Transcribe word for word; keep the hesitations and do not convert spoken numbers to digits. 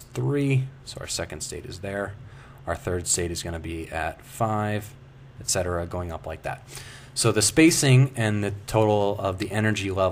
three, so our second state is there. Our third state is going to be at five, et cetera, going up like that. So the spacing and the total of the energy level